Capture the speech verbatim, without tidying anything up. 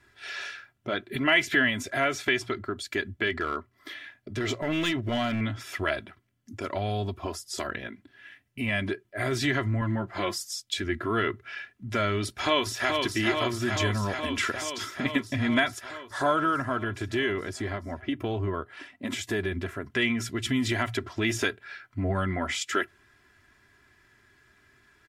But in my experience, as Facebook groups get bigger, there's only one thread that all the posts are in. And as you have more and more posts to the group, those posts have post, to be post, of the post, general post, interest. Post, post, and, and that's post, harder and harder to do as you have more people who are interested in different things, which means you have to police it more and more strictly.